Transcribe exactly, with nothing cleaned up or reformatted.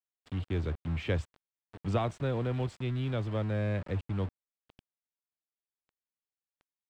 Těch je zatím šest. Vzácné onemocnění nazvané echinokokální